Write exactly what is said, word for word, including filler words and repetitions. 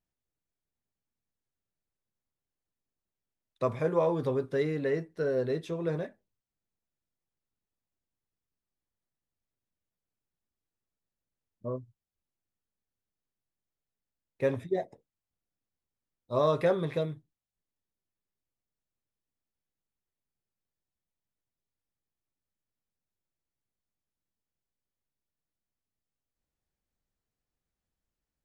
طب حلو قوي. طب انت ايه، لقيت لقيت شغل هناك؟ اه. كان في. اه، كمل كمل.